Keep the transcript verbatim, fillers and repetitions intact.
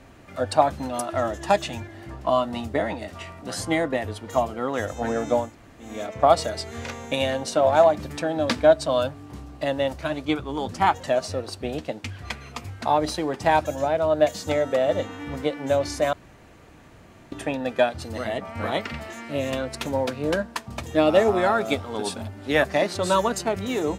are talking on, or touching on the bearing edge, the snare bed as we called it earlier when we were going through the uh, process. And so I like to turn those guts on and then kind of give it a little tap test, so to speak. And obviously we're tapping right on that snare bed and we're getting no sound between the guts and the right, head, right. right? And let's come over here. Now there we are getting a little uh, bit. Yeah. Okay, so now let's have you